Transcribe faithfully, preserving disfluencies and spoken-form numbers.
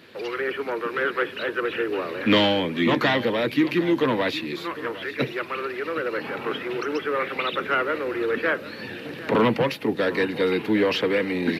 Ho agraeixo molt, dos mesos haig de baixar igual, eh? No, digui... no cal, que va aquí el Quim diu que no baixis. No, ja ho sé, que ja m'agradaria no haver de baixar, però si ho arribo a saber la setmana passada no hauria baixat. Però no pots trucar aquell que de tu i jo sabem i